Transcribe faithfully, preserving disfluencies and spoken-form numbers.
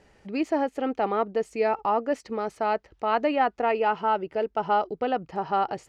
द्विसहस्रं तमाब्दस्य आगस्ट् मासात् पादयात्रायाः विकल्पः उपलब्धः अस्ति।